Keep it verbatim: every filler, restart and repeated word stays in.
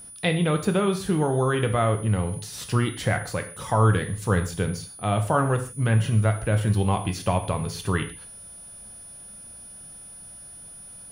And, you know, to those who are worried about, you know, street checks like carding, for instance, uh, Farnworth mentioned that pedestrians will not be stopped on the street.